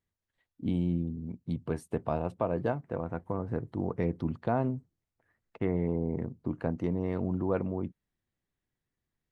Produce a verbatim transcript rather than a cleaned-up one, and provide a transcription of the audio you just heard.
y, y pues te pasas para allá, te vas a conocer tu, eh, Tulcán, que Tulcán tiene un lugar muy